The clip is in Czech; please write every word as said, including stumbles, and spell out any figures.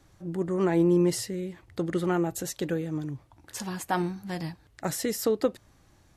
Budu na jiný misi, to budu znamená na cestě do Jemenu. Co vás tam vede? Asi jsou to